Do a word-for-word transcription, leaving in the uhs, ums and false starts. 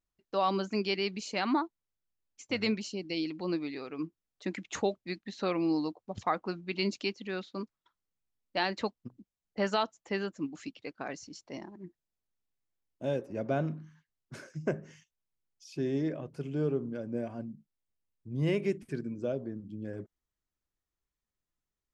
Doğamızın gereği bir şey ama Hı hı. istediğim bir şey değil, bunu biliyorum. Çünkü çok büyük bir sorumluluk. Farklı bir bilinç getiriyorsun. Yani çok tezat, tezatım bu fikre karşı işte yani. Evet ya ben şeyi hatırlıyorum yani hani niye getirdiniz abi benim dünyaya